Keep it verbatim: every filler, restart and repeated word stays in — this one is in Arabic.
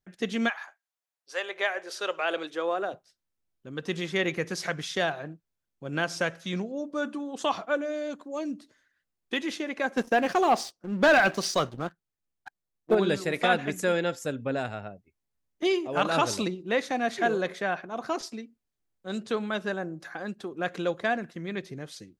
بتجي معها زي اللي قاعد يصير بعالم الجوالات، لما تجي شركة تسحب الشاحن والناس ساكتين وبدوا صح عليك وانت، تجي الشركات الثانية خلاص انبلعت الصدمة، كل الشركات بتسوي نفس البلاهة هذه. ايه ارخص لي، ليش انا اشحن لك شاحن؟ ارخص لي انتم مثلا انتم. لكن لو كان الكوميونتي نفسي